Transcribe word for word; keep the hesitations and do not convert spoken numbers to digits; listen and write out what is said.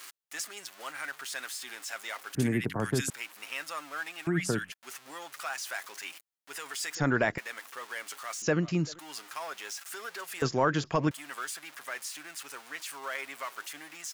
This means one hundred percent of students have the opportunity to participate in hands-on learning and research with world-class faculty. With over six hundred academic programs across seventeen schools and colleges, Philadelphia's largest public university provides students with a rich variety of opportunities